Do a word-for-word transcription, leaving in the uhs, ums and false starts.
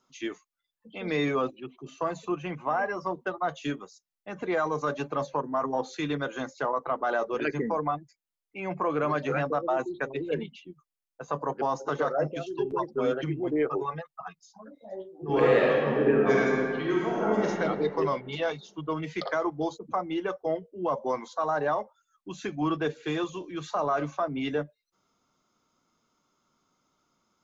Em meio às discussões surgem várias alternativas, entre elas a de transformar o auxílio emergencial a trabalhadores informais em um programa de renda básica definitivo. Essa proposta já conquistou o apoio de muitos parlamentares. No ano, o Ministério da Economia estuda unificar o Bolsa Família com o abono salarial, o seguro defeso e o salário família.